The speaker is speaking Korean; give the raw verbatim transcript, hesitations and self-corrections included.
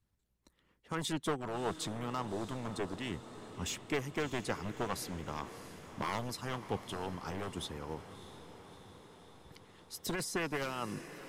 현실적으로 직면한 모든 문제들이 쉽게 해결되지 않을 것 같습니다. 마음 사용법 좀 알려주세요. 스트레스에 대한